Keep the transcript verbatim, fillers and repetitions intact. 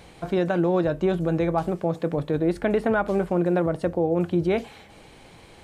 काफ़ी ज़्यादा लो हो जाती है उस बंदे के पास में पहुँचते पहुँचते। तो इस कंडीशन में आप अपने फ़ोन के अंदर व्हाट्सएप को ऑन कीजिए।